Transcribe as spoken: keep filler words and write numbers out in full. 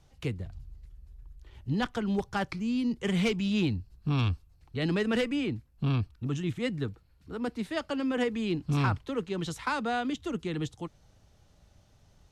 كذا نقل مقاتلين ارهابيين لانهم يعني هذم ارهابيين اللي موجودين في ادلب ما اتفاق انهم ارهابيين اصحاب تركيا مش اصحابها مش تركيا اللي باش تقول